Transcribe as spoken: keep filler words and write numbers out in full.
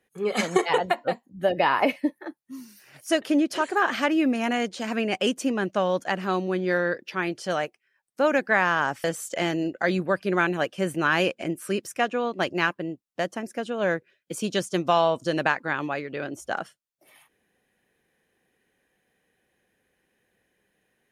and dad, the, the guy. So can you talk about how do you manage having an eighteen month old at home when you're trying to like photograph and are you working around like his night and sleep schedule, like nap and bedtime schedule, or is he just involved in the background while you're doing stuff?